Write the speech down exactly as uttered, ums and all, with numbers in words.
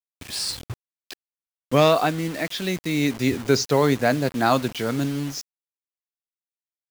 Well, I mean, actually, the, the, the story then that now the Germans